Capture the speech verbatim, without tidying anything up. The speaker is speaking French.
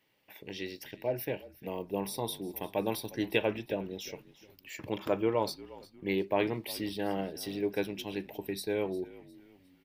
j'hésiterai pas à le faire. Dans, dans le sens où, enfin, pas dans le sens littéral du terme, bien sûr. Je suis contre la violence. Mais par exemple, si j'ai un- si j'ai l'occasion de changer de professeur ou,